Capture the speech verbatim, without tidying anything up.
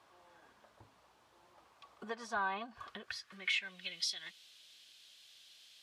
the design. Oops, make sure I'm getting centered.